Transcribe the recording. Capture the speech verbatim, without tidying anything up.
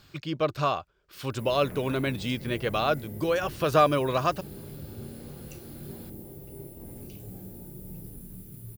Keeper تھا۔ Fit بال tournament جیتنے کے بعد گویا فضا میں اڑ رہا تھا۔